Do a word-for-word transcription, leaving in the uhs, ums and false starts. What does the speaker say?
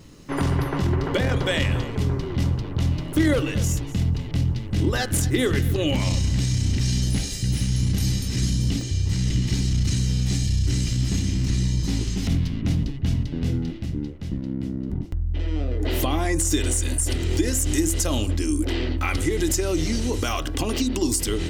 Bam Bam. Fearless. Let's hear it for him. Fine citizens, this is Tone Dude. I'm here to tell you about Punky Brewster